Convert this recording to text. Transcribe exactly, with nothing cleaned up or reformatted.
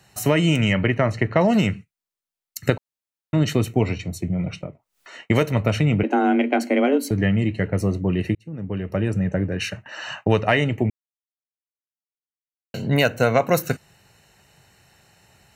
освоение британских колоний началось позже, чем в Соединенных Штатах. И в этом отношении британо-американская революция для Америки оказалась более эффективной, более полезной и так дальше. Вот, а я не помню. Нет, вопрос-то